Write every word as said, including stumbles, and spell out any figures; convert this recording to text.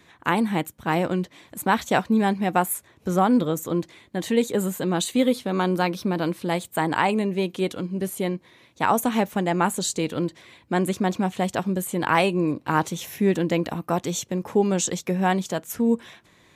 Einheitsbrei und es macht ja auch niemand mehr was Besonderes. Und natürlich ist es immer schwierig, wenn man, sage ich mal, dann vielleicht seinen eigenen Weg geht und ein bisschen ja außerhalb von der Masse steht und man sich manchmal vielleicht auch ein bisschen eigenartig fühlt und denkt, oh Gott, ich bin komisch, ich gehöre nicht dazu.